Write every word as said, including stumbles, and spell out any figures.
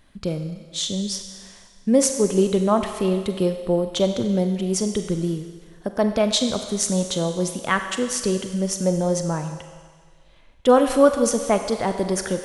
tensions. Miss Woodley did not fail to give both gentlemen reason to believe a contention of this nature was the actual state of Miss Milner's mind. Dorriforth was affected at the description.